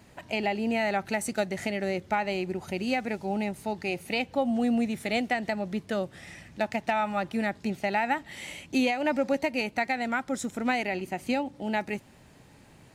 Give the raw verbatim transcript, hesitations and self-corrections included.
en la línea de los clásicos de género de espada y brujería, pero con un enfoque fresco, muy muy diferente. Antes hemos visto los que estábamos aquí unas pinceladas, y es una propuesta que destaca además por su forma de realización, una